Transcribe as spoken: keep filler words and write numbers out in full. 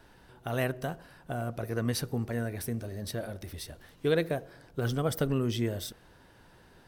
alerta eh, perquè també s'acompanya d'aquesta intel·ligència artificial. Jo crec que les noves tecnologies